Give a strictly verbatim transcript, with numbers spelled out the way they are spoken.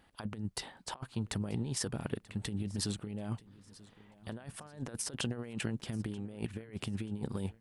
I'd been t talking to my niece about it, continued Missus Greenow, and I find that such an arrangement can be made very conveniently.